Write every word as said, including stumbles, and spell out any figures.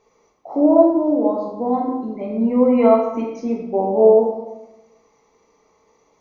Cuomo was born in the New York City borough.